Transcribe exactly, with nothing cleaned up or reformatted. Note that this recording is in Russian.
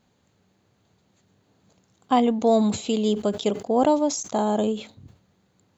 альбом филиппа киркорова старый